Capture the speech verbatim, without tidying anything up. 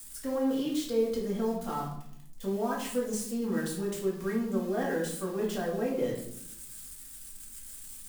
going each day to the hilltop to watch for the steamers which would bring the letters for which I waited.